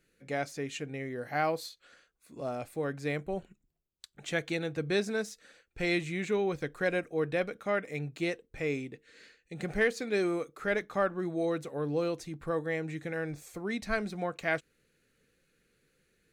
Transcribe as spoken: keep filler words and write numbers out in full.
a gas station near your house, uh, for example. Check in at the business, pay as usual with a credit or debit card, and get paid. In comparison to credit card rewards or loyalty programs, you can earn three times more cash